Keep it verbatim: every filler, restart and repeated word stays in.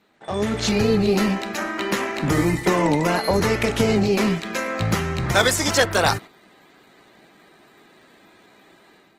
お家に文法はお出かけに食べ過ぎちゃったら